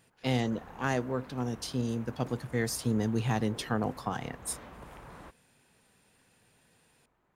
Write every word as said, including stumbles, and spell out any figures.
and I worked on a team, the public affairs team, and we had internal clients.